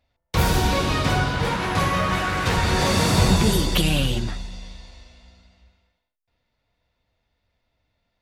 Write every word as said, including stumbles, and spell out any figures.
The game.